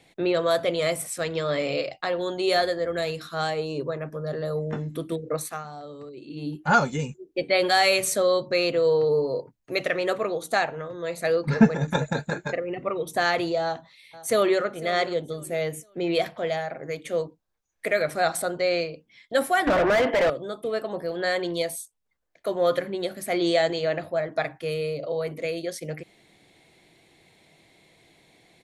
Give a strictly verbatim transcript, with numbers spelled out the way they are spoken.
Mi mamá tenía ese sueño de algún día tener una hija y, bueno, ponerle un tutú rosado y Ah, ok. que tenga eso, pero me terminó por gustar, ¿no? No es algo que, bueno, fue, me terminó por gustar y ya se volvió rutinario, entonces mi vida escolar, de hecho, creo que fue bastante, no fue normal, pero no tuve como que una niñez como otros niños que salían y iban a jugar al parque o entre ellos, sino que